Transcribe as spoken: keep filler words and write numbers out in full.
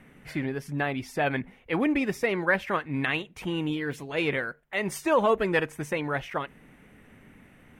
excuse me, this is ninety-seven, it wouldn't be the same restaurant nineteen years later, and still hoping that it's the same restaurant